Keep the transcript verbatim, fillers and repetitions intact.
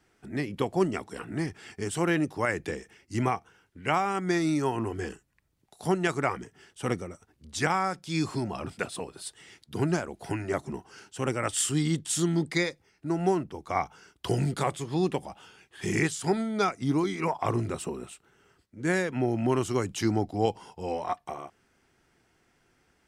ね、糸こんにゃくやんね。えそれに加えて今ラーメン用の麺、こんにゃくラーメン、それからジャーキー風もあるんだそうです。どんなやろこんにゃくの。それからスイーツ向けのもんとかとんかつ風とか、えー、そんないろいろあるんだそうです。でもうものすごい注目をああ